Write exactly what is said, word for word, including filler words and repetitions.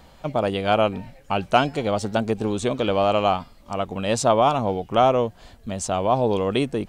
Para llegar al, al tanque, que va a ser el tanque de distribución que le va a dar a la, a la comunidad de Sabana, Jobo Claro, Mesa Abajo, Dolorita y